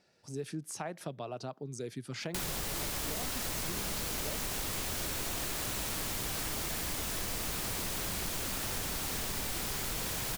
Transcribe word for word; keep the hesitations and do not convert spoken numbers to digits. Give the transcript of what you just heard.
sehr viel Zeit verballert habe und sehr viel verschenkt habe.